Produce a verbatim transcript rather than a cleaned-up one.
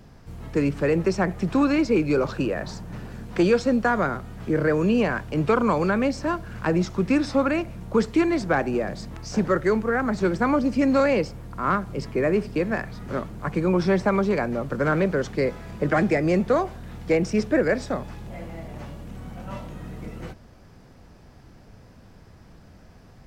de diferentes actitudes e ideologías, que yo sentaba y reunía en torno a una mesa a discutir sobre cuestiones varias. Sí, porque un programa, si lo que estamos diciendo es, ah, es que era de izquierdas. Bueno, ¿a qué conclusión estamos llegando? Perdóname, pero es que el planteamiento ya en sí es perverso.